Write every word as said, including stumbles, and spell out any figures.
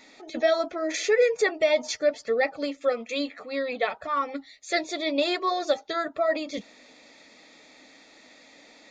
Developers shouldn't embed scripts directly from jQuery dot com since it enables a third party to